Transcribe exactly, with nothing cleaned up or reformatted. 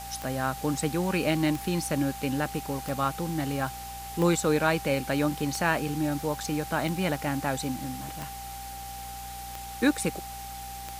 ja kun se juuri ennen Finsenyytin läpikulkevaa tunnelia luisui raiteilta jonkin sääilmiön vuoksi, jota en vieläkään täysin ymmärrä. Yksi